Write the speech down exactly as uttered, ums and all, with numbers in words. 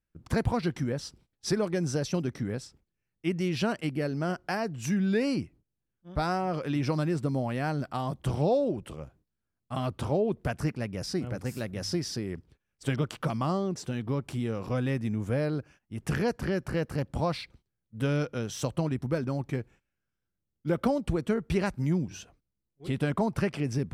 très proche de Q S. C'est l'organisation de Q S. Et des gens également adulés mmh. par les journalistes de Montréal, entre autres. Entre autres, Patrick Lagacé. Ah, Patrick Lagacé, c'est, c'est un gars qui commente, c'est un gars qui euh, relaie des nouvelles. Il est très, très, très, très proche de euh, Sortons les poubelles. Donc, euh, le compte Twitter Pirate News, oui. qui est un compte très crédible.